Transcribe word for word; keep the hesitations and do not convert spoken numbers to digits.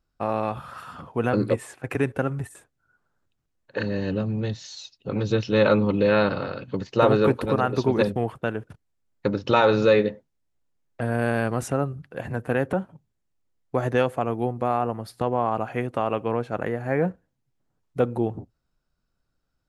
اه. ال- ولمس، فاكر انت لمس؟ آه لمس لمس ديت اللي هي انه اللي هي كانت انت بتتلعب ازاي؟ ممكن ممكن تكون انزل اسم عندكم تاني. باسم مختلف. كانت بتتلعب ازاي دي؟ آه مثلا احنا تلاتة، واحد هيقف على جون بقى، على مصطبة، على حيطة، على جراج، على اي حاجة. ده الجون.